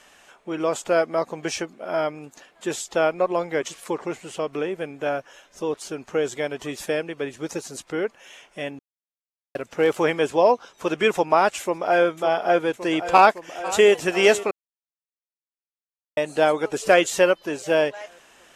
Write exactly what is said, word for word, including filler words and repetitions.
We lost uh, Malcolm Bishop um, just uh, not long ago, just before Christmas, I believe, and uh, thoughts and prayers going to his family, but he's with us in spirit, and had a prayer for him as well, for the beautiful march from over, uh, over at the park to, to the Esplanade. And uh, we've got the stage set up. There's uh,